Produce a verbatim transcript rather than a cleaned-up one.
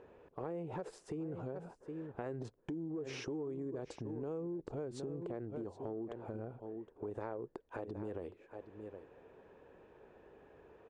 I have seen her, and do assure you that no person can behold her without admiration.